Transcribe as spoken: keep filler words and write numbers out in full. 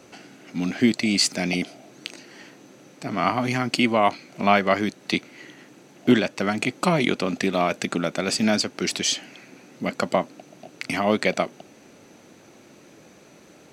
mun hytistäni. Tämä on ihan kiva laivahytti. Yllättävänkin kaiuton tila, että kyllä tällä sinänsä pystyisi vaikkapa ihan oikeata